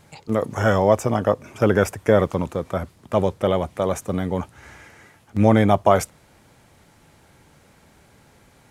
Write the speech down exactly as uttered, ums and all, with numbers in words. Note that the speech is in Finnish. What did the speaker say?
No, he ovat sen aika selkeästi kertonut, että he tavoittelevat tällaista niin kuin moninapaista